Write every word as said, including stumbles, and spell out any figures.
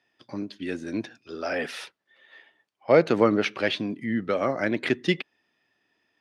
Und wir sind live. Heute wollen wir sprechen über eine Kritik